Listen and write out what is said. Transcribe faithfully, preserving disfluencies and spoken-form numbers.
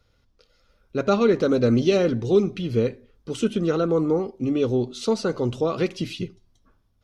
La parole est à Madame Yaël Braun-Pivet, pour soutenir l'amendement numéro cent cinquante-trois rectifié.